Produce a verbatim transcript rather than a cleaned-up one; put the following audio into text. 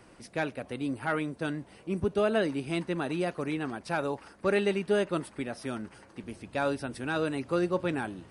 La fiscal Catherine Harrington imputó a la dirigente María Corina Machado por el delito de conspiración, tipificado y sancionado en el Código Penal.